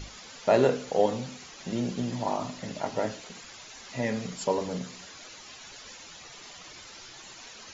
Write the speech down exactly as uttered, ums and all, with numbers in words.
Pilot owned Linn In-hwa and Abraham Solomon.